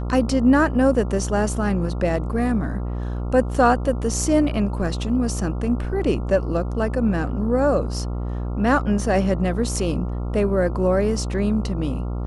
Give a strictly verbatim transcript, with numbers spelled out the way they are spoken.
I did not know that this last line was bad grammar, but thought that the sin in question was something pretty that looked like a mountain rose. Mountains I had never seen. They were a glorious dream to me.